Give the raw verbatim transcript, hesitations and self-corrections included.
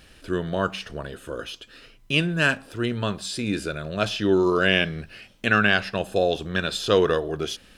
through March twenty-first. In that three-month season, unless you were in International Falls, Minnesota, or the